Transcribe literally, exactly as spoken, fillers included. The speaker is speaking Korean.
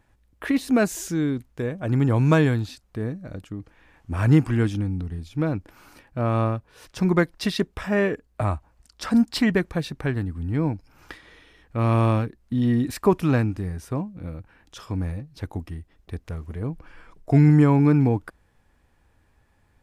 크리스마스 때 아니면 연말연시 때 아주 많이 불려지는 노래지만 어, 천구백칠십팔, 아, 천칠백팔십팔 년이군요. 어, 이 스코틀랜드에서 어, 처음에 작곡이 됐다고 그래요. 공명은 뭐